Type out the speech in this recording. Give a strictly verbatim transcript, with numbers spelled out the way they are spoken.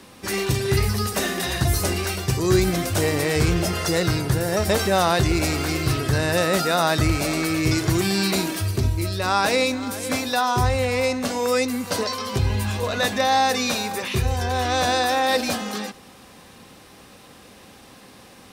وانت انت الغالي عليه الغالي عليه. قولي العين في العين وانت ولا داري بحالي.